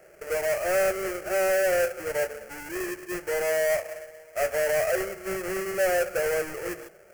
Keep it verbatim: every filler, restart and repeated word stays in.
فرأى من آيات ربه الكبرى أفرأيتم اللات والعزى